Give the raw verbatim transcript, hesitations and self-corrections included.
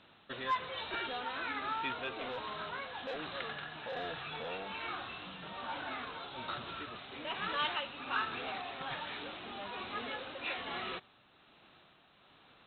Here. He's visible. Oh, oh, oh. That's not how you talk there.